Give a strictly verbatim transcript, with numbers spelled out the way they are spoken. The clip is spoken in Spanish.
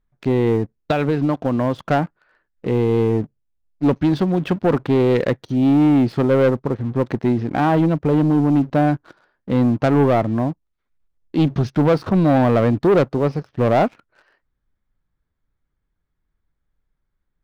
que tal vez no conozca. Eh, lo pienso mucho porque aquí suele haber, por ejemplo, que te dicen, ah, hay una playa muy bonita en tal lugar, ¿no? Y pues tú vas como a la aventura, tú vas a explorar.